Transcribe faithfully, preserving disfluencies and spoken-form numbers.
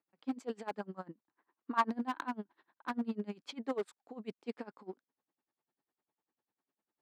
cancel जादोंमोन मानोना आं आंनि नैथि द'ज कभिड टिकाखौ